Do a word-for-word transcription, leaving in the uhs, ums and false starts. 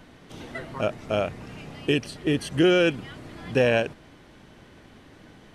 Uh, uh, it's, it's good that